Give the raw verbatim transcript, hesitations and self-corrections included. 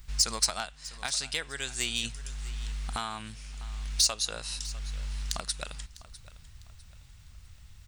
So it looks like that. Actually, get rid of the um, subsurf. Looks better.